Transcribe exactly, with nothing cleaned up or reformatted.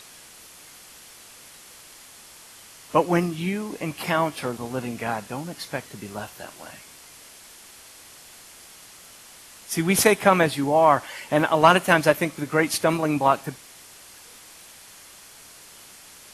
But when you encounter the living God, don't expect to be left that way. See, we say come as you are, and a lot of times I think the great stumbling block to